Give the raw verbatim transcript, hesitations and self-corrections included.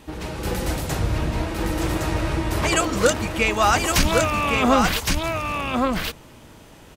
Hey, don't look at K Y. Hey, don't look at K Y.